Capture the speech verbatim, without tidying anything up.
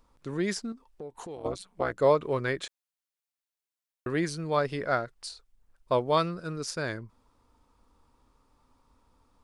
The reason or cause why God or nature, the reason why he acts, are one and the same.